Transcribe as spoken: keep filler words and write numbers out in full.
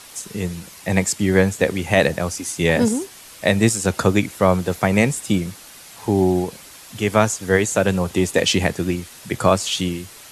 in an experience that we had at L C C S. Mm-hmm. And this is a colleague from the finance team who gave us very sudden notice that she had to leave because she